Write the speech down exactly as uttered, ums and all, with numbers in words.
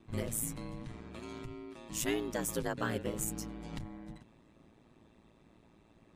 Liz. Schön, dass du dabei bist.